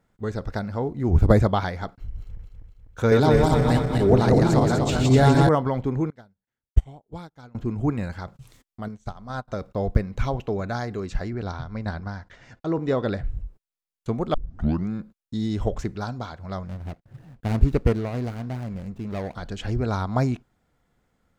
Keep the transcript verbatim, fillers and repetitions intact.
บริษัทประกันเขาอยู่สบายๆครับเคยเล่าว่าโอ้หลายอย่างเชียร์ที่เราลงทุนหุ้นกันเพราะว่าการลงทุนหุ้นเนี่ยนะครับมันสามารถเติบโตเป็นเท่าตัวได้โดยใช้เวลาไม่นานมากอารมณ์เดียวกันเลยสมมุติเราทุนอีหกสิบล้านบาทของเราเนี่ยนะครับการที่จะเป็นร้อยล้านได้เนี่ยจริงๆเราอาจจะใช้เวลาไม่